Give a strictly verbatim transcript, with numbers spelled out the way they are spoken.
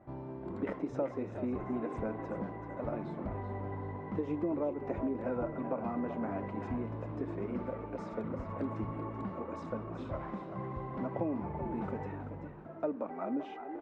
باختصاصه في ملفات الآيسون. تجدون رابط تحميل هذا البرنامج مع كيفية التفعيل أسفل الفيديو أو أسفل الشرح. نقوم بفتح البرنامج